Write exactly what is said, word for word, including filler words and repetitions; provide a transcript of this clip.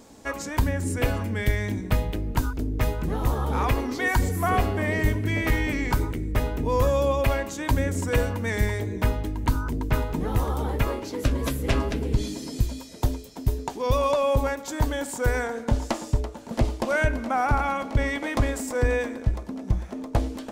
She misses me. I miss my baby. Oh, when she misses me. Lord, when she's missing me. Oh, when she misses. When my baby misses.